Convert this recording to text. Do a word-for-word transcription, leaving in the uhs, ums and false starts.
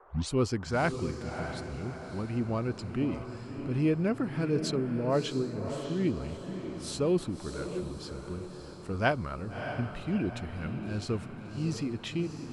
This was exactly, perhaps knew, what he wanted to be, but he had never had it so largely and freely, so supernaturally simply, for that matter, imputed to him as of easy achievement.